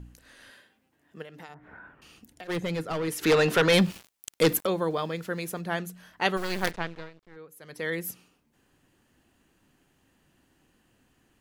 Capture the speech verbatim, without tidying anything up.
I'm an empath. Everything is always feeling for me. It's overwhelming for me sometimes. I have a really hard time going through cemeteries.